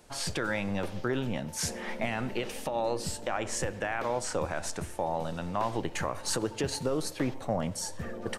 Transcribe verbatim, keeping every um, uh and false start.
Stirring of brilliance, and it falls, I said that also has to fall in a novelty trough. So with just those three points, the